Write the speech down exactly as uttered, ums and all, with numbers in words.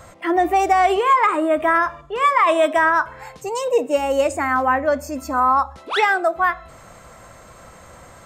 它们飞得越来越高，越来越高。晶晶姐姐也想要玩热气球，这样的话，